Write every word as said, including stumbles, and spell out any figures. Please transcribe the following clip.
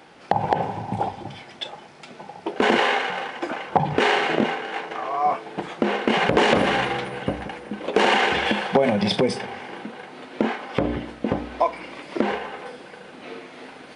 Bueno, dispuesto.